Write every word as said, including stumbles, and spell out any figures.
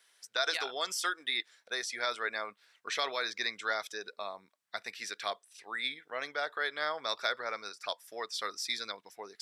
That is yeah. the one certainty that A S U has right now. Rachaad White is getting drafted. Um, I think he's a top three running back right now. Mel Kiper had him as top four at the start of the season. That was before the